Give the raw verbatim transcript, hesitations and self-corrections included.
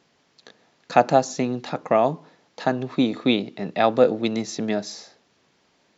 Kartar Singh Thakral Tan Hwee Hwee and Albert Winsemius